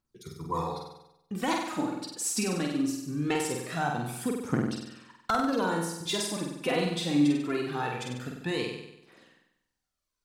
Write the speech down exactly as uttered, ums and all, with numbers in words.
of the world. That point, steelmaking's massive carbon footprint, underlines just what a game-changer green hydrogen could be.